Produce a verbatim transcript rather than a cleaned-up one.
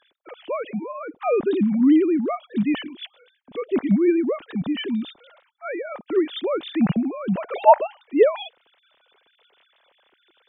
The Fighting Live are in really rough conditions. But in really rough conditions, a uh, very slow sinking line like a hopper. Yeah.